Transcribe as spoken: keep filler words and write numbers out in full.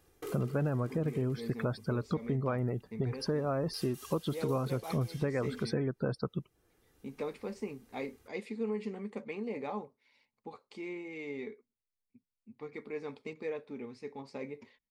tänud Venemaa kergejõustiklastele dopinguaineid ning C A S-i otsuste kohaselt on see tegevus ka selgelt tõestatud. Então, tipo assim, aí, aí fica uma dinâmica bem legal, porque, porque, por exemplo, temperatura, você consegue